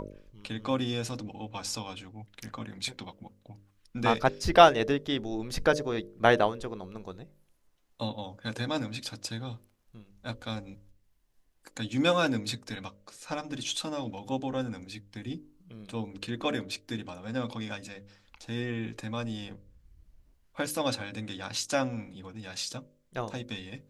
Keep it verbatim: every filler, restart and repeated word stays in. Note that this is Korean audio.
길거리에서도 먹어봤어가지고 길거리 음식도 막 먹고. 아, 근데 같이 간 애들끼리 뭐 음식 가지고 말 나온 적은 없는 거네? 어어 그냥 대만 음식 자체가 음. 약간 그러니까 유명한 음식들 막 사람들이 추천하고 먹어보라는 음식들이 음. 좀 길거리 음식들이 많아. 왜냐면 거기가 이제 제일 대만이 활성화 잘 된 게 야시장이거든. 야시장 어. 타이베이에.